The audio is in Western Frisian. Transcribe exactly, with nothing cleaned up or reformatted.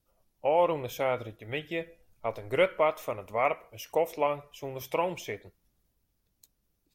Ofrûne saterdeitemiddei hat in grut part fan it doarp in skoft lang sûnder stroom sitten.